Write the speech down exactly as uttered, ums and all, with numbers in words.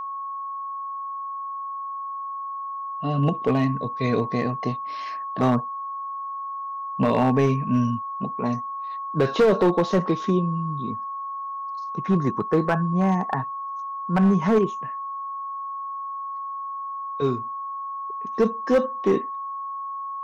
À, Mobland, ok ok ok. Rồi, MOB, um, Mobland. Đợt trước là tôi có xem cái phim gì, cái phim gì của Tây Ban Nha à, Money Heist. Ừ, cướp cướp